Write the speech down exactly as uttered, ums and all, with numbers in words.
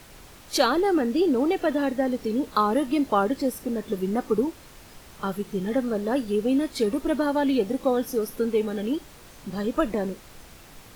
చాలా మంది నూనె పదార్థాలు తిని ఆరోగ్యం పాడు చేసుకున్నట్లు విన్నప్పుడు, అవి తినడం వల్ల ఏవైనా చెడు ప్రభావాలు ఎదుర్కోవాల్సి వస్తుందేమోనని భయపడ్డాను.